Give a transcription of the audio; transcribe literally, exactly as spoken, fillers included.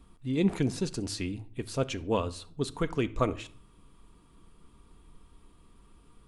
The inconsistency, if such it was, was quickly punished.